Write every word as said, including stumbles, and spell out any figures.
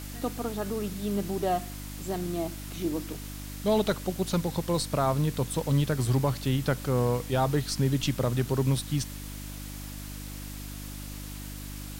to pro řadu lidí nebude země k životu. No ale tak pokud jsem pochopil správně to, co oni tak zhruba chtějí, tak já bych s největší pravděpodobností